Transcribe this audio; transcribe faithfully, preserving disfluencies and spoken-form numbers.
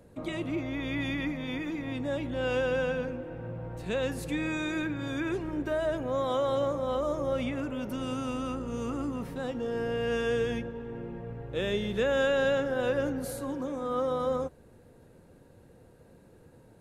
Gelin eylem tez günden ayırdı felek, eylen suna